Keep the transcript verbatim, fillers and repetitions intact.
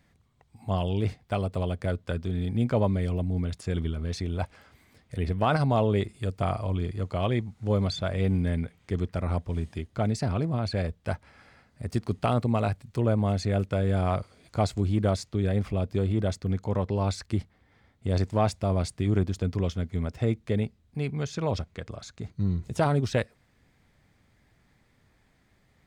malli tällä tavalla käyttäytyy, niin niin kauan me ei olla mun mielestä selvillä vesillä. Eli se vanha malli, jota oli, joka oli voimassa ennen kevyttä rahapolitiikkaa, niin sehän oli vaan se, että, että sitten kun taantuma lähti tulemaan sieltä ja kasvu hidastui ja inflaatio hidastui, niin korot laski ja sitten vastaavasti yritysten tulosnäkymät heikkeni, niin myös silloin osakkeet laski. Mm. Et sehän on niin kuin se